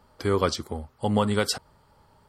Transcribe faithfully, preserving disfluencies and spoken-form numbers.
되어가지고 어머니가 자,